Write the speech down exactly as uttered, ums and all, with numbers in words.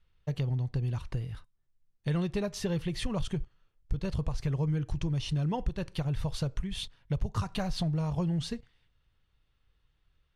avant d'entamer l'artère. Elle en était là de ses réflexions lorsque, peut-être parce qu'elle remuait le couteau machinalement, peut-être car elle força plus, la peau craqua, sembla renoncer.